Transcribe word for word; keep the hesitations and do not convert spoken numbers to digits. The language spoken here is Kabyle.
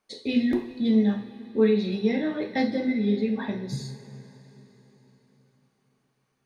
Illu yenna: ur ilhi ara i Adam ad yili weḥd-s.